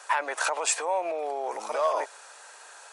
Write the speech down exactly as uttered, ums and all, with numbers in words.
حامد خرجتهم والاخرين